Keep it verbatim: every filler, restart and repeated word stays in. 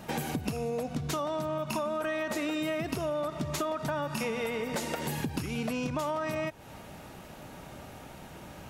মুক্ত করে দিয়ে দৈত্যটাকে বিনিময়ে